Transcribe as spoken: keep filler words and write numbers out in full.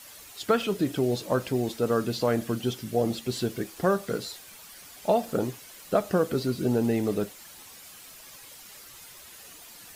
Specialty tools are tools that are designed for just one specific purpose. Often, that purpose is in the name of the